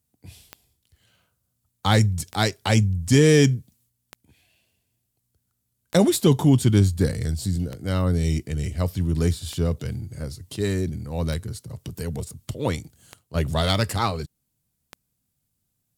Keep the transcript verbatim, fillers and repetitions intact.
I, I, I did, and we're still cool to this day. And she's now in a in a healthy relationship and has a kid and all that good stuff. But there was a point, like right out of college,